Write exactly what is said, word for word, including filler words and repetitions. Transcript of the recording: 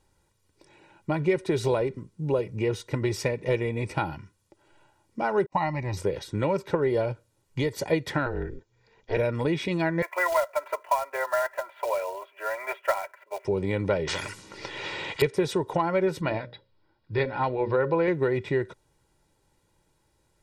My gift is late. Late gifts can be sent at any time. My requirement is this. North Korea gets a turn at unleashing our nuclear weapons upon their American soils during the strikes before the invasion. If this requirement is met, then I will verbally agree to your